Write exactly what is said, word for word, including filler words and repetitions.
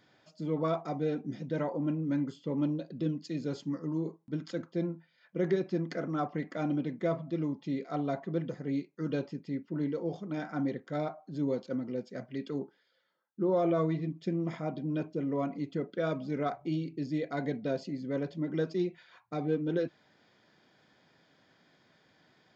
ዞባ ኣብ ምሕደራኦምን መንግስቶምን ድምፂ ዘስምዕሉ ብልፅግትን ርግእትን ቀርኒ ኣፍሪቃ ንምድጋፍ ድልውቲ ኣላ ክብል ድሕሪ ዑደት እቲ ፍሉይ ልኡኽ ናይ ኣሜሪካ ዝወፀ መግለፂ ኣፍሊጡ ሉዓላዊነትን ሓድነት ዘለዋን ኢትዮጵያ ኣብዚ ራእይ እዚ ኣገዳሲ ዝበለት መግለፂ ኣብ ምልእ